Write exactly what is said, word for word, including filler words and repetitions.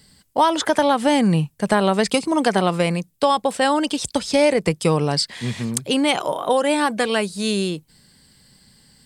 ο άλλος καταλαβαίνει. Καταλαβες, και όχι μόνο καταλαβαίνει, το αποθεώνει και το χαίρεται κιόλας. Mm-hmm. Είναι ωραία ανταλλαγή